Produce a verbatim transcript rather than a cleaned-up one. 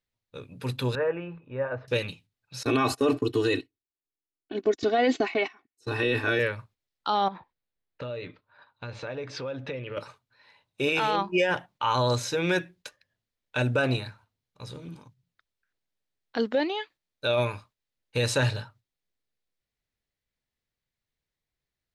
برتغالي يا اسباني. بس انا هختار برتغالي. البرتغالي صحيحة. صحيح، ايوه. ايوه. اه. طيب هسألك سؤال تاني بقى. ايه اه. هي عاصمة ألبانيا؟ اظن. ألبانيا. اه، هي سهلة.